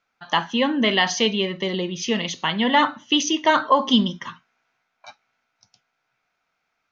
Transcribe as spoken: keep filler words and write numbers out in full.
Adaptación de la serie de televisión española Física o Química.